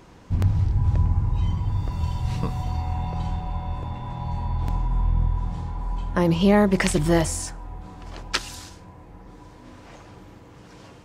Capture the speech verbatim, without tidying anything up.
I'm here because of this.